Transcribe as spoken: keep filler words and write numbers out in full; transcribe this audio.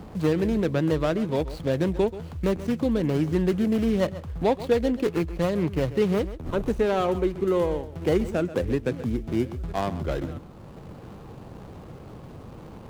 Germany में बनने वाली वॉक्सवैगन को मेक्सिको में नई जिंदगी मिली है। वॉक्सवैगन के एक फैन कहते हैं, antes era un vehículo, कई साल पहले तक ये एक आम गाड़ी